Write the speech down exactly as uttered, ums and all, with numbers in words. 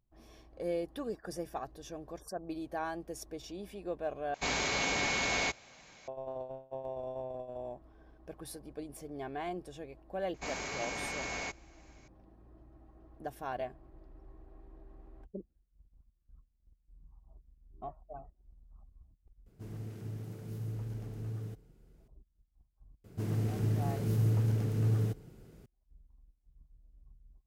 E tu che cosa hai fatto? C'è un corso abilitante specifico per, o- per questo tipo di insegnamento? Cioè, che- qual è il percorso da fare? Ok. Ok.